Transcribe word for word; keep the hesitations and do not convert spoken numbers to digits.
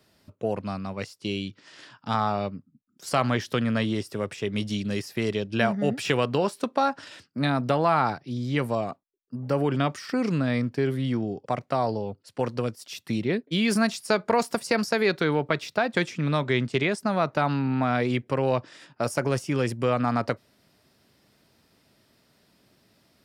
порно-новостей, а в самой что ни на есть вообще медийной сфере для Мгм. общего доступа. Э, Дала Ева довольно обширное интервью порталу Спорт двадцать четыре. И, значит, просто всем советую его почитать. Очень много интересного. Там э, и про, э, согласилась бы она на такую